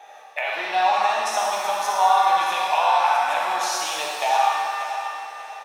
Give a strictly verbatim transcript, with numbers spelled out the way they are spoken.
Every now and then something comes along and you think, oh, I've never seen it that